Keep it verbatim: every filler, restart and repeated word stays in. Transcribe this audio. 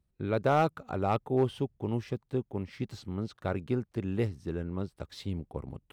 لداخ علاقہٕ اوسُکھ کنۄہ شیتھ کنُشیٖتھ تھس منٛز کرگل تہٕ لیہہ ضِلعن منٛز تقسیٖم کوٚرمُت۔